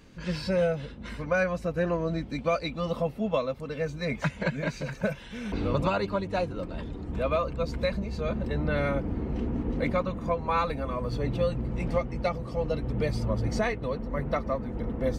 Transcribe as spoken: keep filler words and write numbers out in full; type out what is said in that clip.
Dus uh, voor mij was dat helemaal niet, ik, wou, ik wilde gewoon voetballen, voor de rest niks. Dus, uh, Wat waren je kwaliteiten dan eigenlijk? Jawel, ik was technisch hoor. En uh, ik had ook gewoon maling aan alles, weet je wel. Ik, ik, ik dacht ook gewoon dat ik de beste was. Ik zei het nooit, maar ik dacht altijd dat ik de beste